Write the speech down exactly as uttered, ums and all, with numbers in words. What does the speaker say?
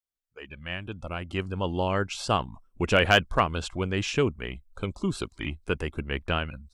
They demanded that I give them a large sum, which I had promised when they showed me, conclusively, that they could make diamonds.